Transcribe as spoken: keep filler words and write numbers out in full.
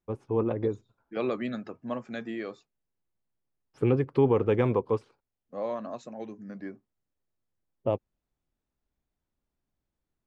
بس هو الاجازه. يلا بينا، انت بتتمرن في نادي ايه اصلا؟ في نادي اكتوبر ده جنبك اصلا. اه، انا اصلا عضو في النادي ده. طب